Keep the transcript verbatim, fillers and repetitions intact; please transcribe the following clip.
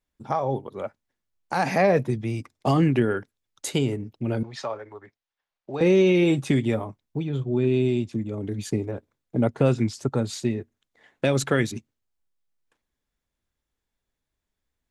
How old was I? I had to be under ten when I, we saw that movie. Way too young. We was way too young to be seeing that. And our cousins took us to see it. That was crazy.